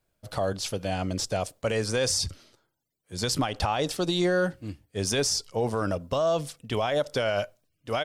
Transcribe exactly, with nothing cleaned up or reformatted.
cards for them and stuff. But is this is this my tithe for the year? Mm. Is this over and above? Do I have to do I